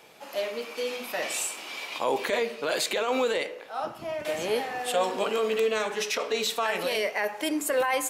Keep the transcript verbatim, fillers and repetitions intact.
Everything first. Okay, let's get on with it. Okay, let's okay. go. So what do you want me to do now? Just chop these finely? Okay, uh, thin slice